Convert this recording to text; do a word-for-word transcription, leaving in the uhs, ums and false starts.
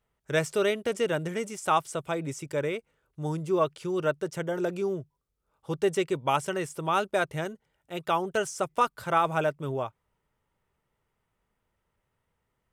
Restaurant जे रंधिणे जी साफ़-सफ़ाई ॾिसी करे मुंहिंजूं अखियूं रत छॾण लॻियूं। हुते जेके बासण इस्तेमाल पिया थियनि ऐं काउंटर सफ़ा ख़राब हालत में हुआ।